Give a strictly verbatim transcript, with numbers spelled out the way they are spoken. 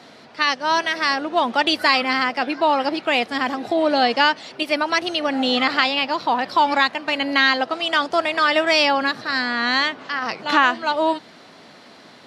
ค่ะก็นะคะลูกโป่งก็ดีใจนะคะกับพี่โบแล้วก็พี่เกรซนะคะทั้งคู่เลยก็ดีใจมากๆที่มีวันนี้นะคะยังไงก็ขอให้ครองรักกันไปนานๆแล้วก็มีน้องตัวน้อยๆเร็วๆนะคะอ่ะค่ะเราอุ้ม